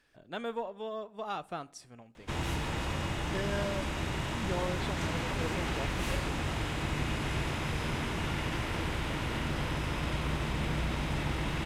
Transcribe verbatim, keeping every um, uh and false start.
Nej, men vad, vad, vad är fantasy för någonting? Eh, jag känner det.